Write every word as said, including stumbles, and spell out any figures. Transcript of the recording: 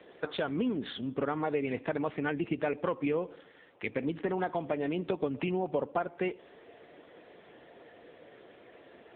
Mins, un programa de bienestar emocional digital propio que permite tener un acompañamiento continuo por parte